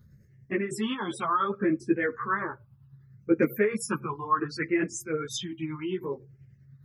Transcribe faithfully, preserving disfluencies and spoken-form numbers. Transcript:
and his ears are open to their prayer. But the face of the Lord is against those who do evil.